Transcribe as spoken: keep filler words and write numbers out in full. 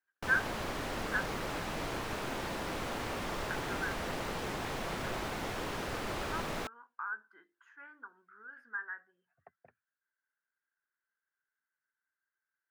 a de très nombreuses maladies.